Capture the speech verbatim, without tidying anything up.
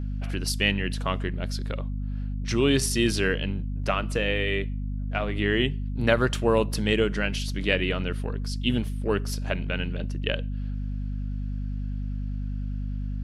after the Spaniards conquered Mexico. Julius Caesar and Dante Alighieri never twirled tomato-drenched spaghetti on their forks. Even forks hadn't been invented yet.